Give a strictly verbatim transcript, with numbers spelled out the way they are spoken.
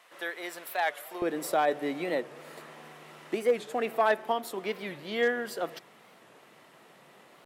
There is, in fact, fluid inside the unit. These age twenty-five pumps will give you years of